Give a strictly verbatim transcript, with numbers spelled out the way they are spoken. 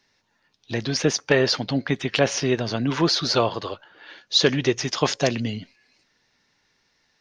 Les deux espèces ont donc été classées dans un nouveau sous-ordre, celui des Tétrophthalmées.